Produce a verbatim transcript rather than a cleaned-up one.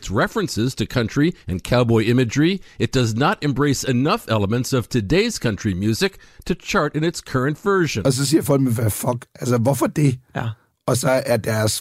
references to country and cowboy imagery, it does not embrace enough elements of today's country music to chart in its current version. Og så siger folk, hvad fuck, altså hvorfor det? Ja. Og så er deres